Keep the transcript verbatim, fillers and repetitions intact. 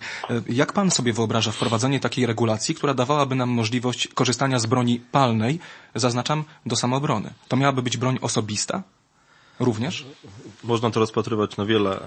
Jak pan sobie wyobraża wprowadzenie takiej regulacji, która dawałaby nam możliwość korzystania z broni palnej, zaznaczam, do samoobrony? To miałaby być broń osobista? Również? Można to rozpatrywać na wiele